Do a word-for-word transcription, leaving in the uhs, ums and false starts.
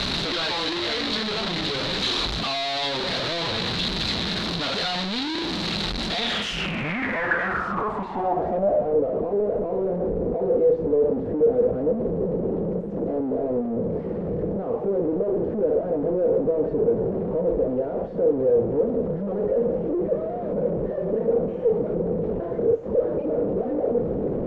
Nou, we gaan nu echt, ook echt officieel beginnen aan de allereerste lopend vuur uit Arnhem. En um, nou, voor die lopend vuur uit Arnhem hebben we op de bank zitten Hanneke en Jaap. Stel je even voor. Hanneke.